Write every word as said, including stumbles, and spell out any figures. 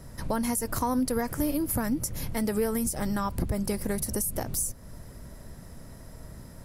One has a column directly in front, and the railings are not perpendicular to the steps.